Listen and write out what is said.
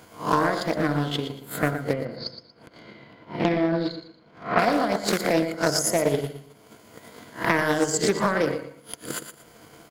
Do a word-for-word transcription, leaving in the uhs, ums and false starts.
our technology from theirs. And I like to think of SETI as two-party.